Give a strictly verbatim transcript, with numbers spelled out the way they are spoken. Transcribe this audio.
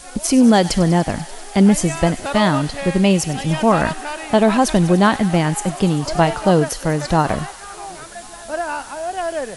It soon led to another, and Missus Bennet found, with amazement and horror, that her husband would not advance a guinea to buy clothes for his daughter.